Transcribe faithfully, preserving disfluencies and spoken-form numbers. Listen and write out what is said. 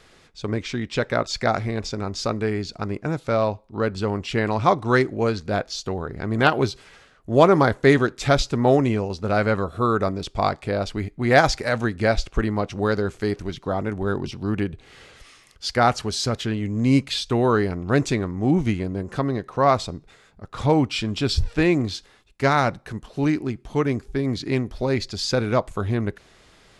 So make sure you check out Scott Hanson on Sundays on the N F L Red Zone channel. How great was that story? I mean, that was one of my favorite testimonials that I've ever heard on this podcast. We we ask every guest pretty much where their faith was grounded, where it was rooted. Scott's was such a unique story on renting a movie and then coming across a, a coach and just things, God completely putting things in place to set it up for him to